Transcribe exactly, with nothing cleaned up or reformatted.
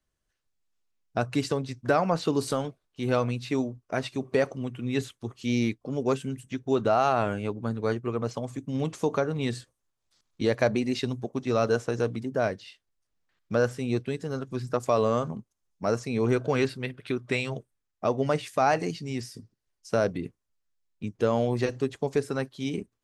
A questão de dar uma solução, que realmente eu acho que eu peco muito nisso, porque como eu gosto muito de codar em algumas linguagens de programação, eu fico muito focado nisso. E acabei deixando um pouco de lado essas habilidades. Mas assim, eu tô entendendo o que você está falando, mas assim, eu reconheço mesmo que eu tenho algumas falhas nisso, sabe? Então, já estou te confessando aqui